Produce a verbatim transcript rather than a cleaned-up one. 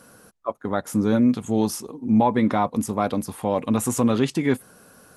aufgewachsen sind, wo es Mobbing gab und so weiter und so fort. Und das ist so eine richtige